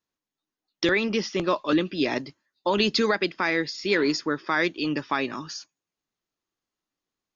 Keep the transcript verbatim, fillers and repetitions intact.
During this single Olympiad, only two rapid-fire series were fired in the finals.